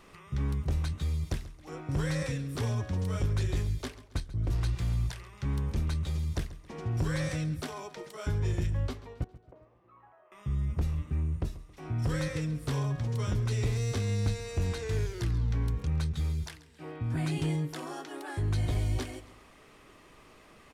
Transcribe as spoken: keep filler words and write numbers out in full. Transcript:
We're praying for Burundi. Praying for Burundi. Praying for Burundi. Praying for